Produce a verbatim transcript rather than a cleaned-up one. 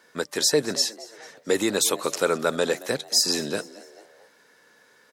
ettirseydiniz, Medine sokaklarında melekler sizinle